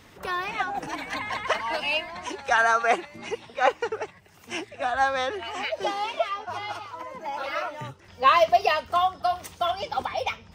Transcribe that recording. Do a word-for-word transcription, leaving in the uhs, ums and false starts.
Chơi không? Em Caramel. Caramel. Caramel. Chơi không? Chơi không? Rồi bây giờ con con con với cậu Bảy đặt